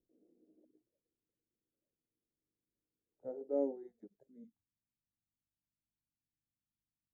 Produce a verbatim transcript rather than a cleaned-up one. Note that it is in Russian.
когда выйдет клип